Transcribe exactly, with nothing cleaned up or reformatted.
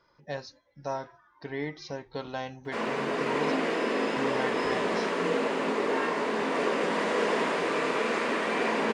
as the great circle line between those two metrics.